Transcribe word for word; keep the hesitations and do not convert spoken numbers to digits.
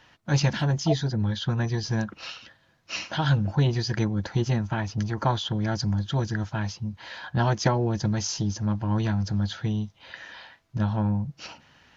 而且他的技术怎么说呢？就是他很会，就是给我推荐发型，就告诉我要怎么做这个发型，然后教我怎么洗、怎么保养、怎么吹，然后